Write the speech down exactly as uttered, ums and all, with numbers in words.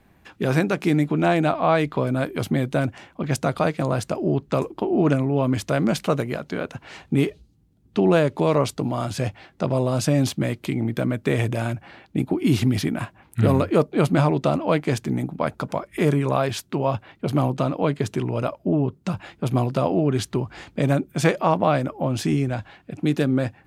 Ja sen takia niin kuin näinä aikoina, jos mietitään oikeastaan kaikenlaista uutta, uuden luomista ja myös strategiatyötä, niin tulee korostumaan se tavallaan sense-making, mitä me tehdään niin kuin ihmisinä. Jolla, jos me halutaan oikeasti niin kuin vaikkapa erilaistua, jos me halutaan oikeasti luoda uutta, jos me halutaan uudistua, meidän se avain on siinä, että miten me